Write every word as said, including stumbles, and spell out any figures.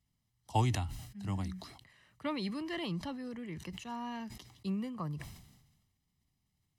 거의 다 음. 들어가 있고요. 그럼 이분들의 인터뷰를 이렇게 쫙 읽는 거니까